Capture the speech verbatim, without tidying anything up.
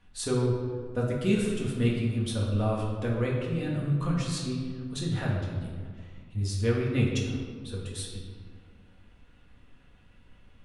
so that the gift of making himself loved directly and unconsciously was inherent in him, in his very nature, so to speak.